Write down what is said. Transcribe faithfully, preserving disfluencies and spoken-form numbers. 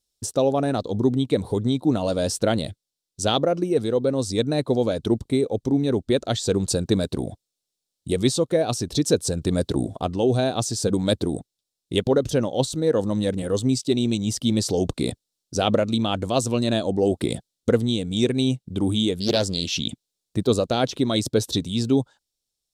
instalované nad obrubníkem chodníku na levé straně. Zábradlí je vyrobeno z jedné kovové trubky o průměru pět až sedm centimetrů. Je vysoké asi třicet centimetrů a dlouhé asi sedm metrů. Je podepřeno osmi rovnoměrně rozmístěnými nízkými sloupky. Zábradlí má dva zvlněné oblouky. První je mírný, druhý je výraznější. Tyto zatáčky mají zpestřit jízdu